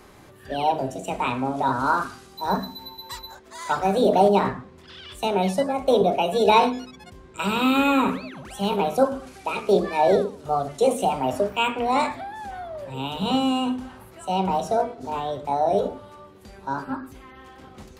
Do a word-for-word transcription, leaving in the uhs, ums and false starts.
Yeah, một chiếc xe tải màu đỏ. Ơ, có cái gì ở đây nhỉ? Xe máy xúc đã tìm được cái gì đây? À, xe máy xúc đã tìm thấy một chiếc xe máy xúc khác nữa. À, xe máy xúc này tới. Đó.